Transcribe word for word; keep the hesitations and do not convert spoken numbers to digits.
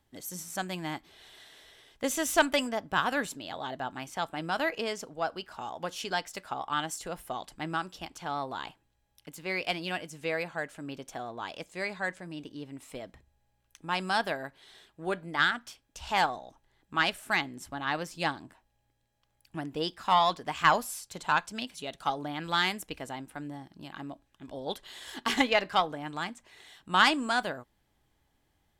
This is something that This is something that bothers me a lot about myself. My mother is what we call, what she likes to call, honest to a fault. My mom can't tell a lie. It's very, and you know what? It's very hard for me to tell a lie. It's very hard for me to even fib. My mother would not tell my friends when I was young, when they called the house to talk to me, because you had to call landlines, because I'm from the, you know, I'm I'm old. You had to call landlines. My mother